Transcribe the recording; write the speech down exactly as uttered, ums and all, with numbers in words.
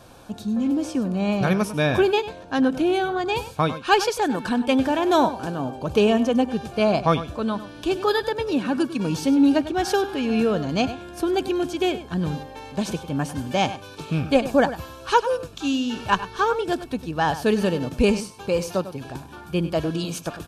気になりますよね。なりますね。これね、あの提案はね、はい、歯医者さんの観点からの、あのご提案じゃなくって、はい、この健康のために歯茎も一緒に磨きましょうというようなね、そんな気持ちであの出してきてますので、うん、でほら歯茎あ歯を磨くときはそれぞれのペース、ペーストっていうかデンタルリンスとか